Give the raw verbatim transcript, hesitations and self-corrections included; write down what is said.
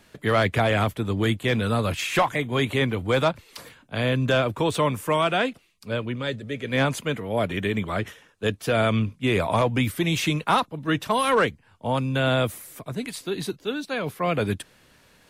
You're okay after the weekend, another shocking weekend of weather. And, uh, of course, on Friday, uh, we made the big announcement, or I did anyway, that, um, yeah, I'll be finishing up, retiring on, uh, f- I think it's, th- is it Thursday or Friday? The t-